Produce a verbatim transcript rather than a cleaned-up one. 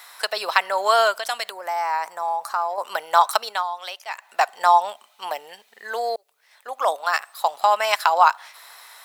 คือไปอยู่ฮันโนเวอร์ก็ต้องไปดูแลน้องเขาเหมือนน้องเขามีน้องเล็กอ่ะแบบน้องเหมือนลูกลูกหลงอ่ะของพ่อแม่เขาอ่ะ